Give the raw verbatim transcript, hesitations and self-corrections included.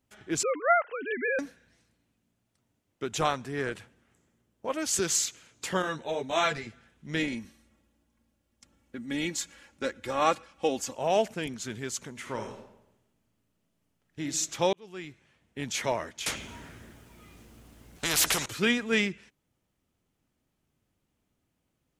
is but John did. What does this term Almighty mean? It means that God holds all things in His control. He's totally in charge. He is completely